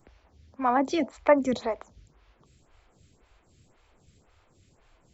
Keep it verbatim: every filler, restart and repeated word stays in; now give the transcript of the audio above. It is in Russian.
Молодец, так держать.